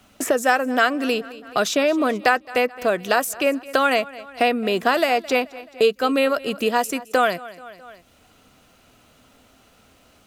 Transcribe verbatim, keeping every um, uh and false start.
स हजार नांगली अशेंय म्हण्टात तें थडलास्केन तळें हें मेघालयाचें एकमेव इतिहासीक तळें.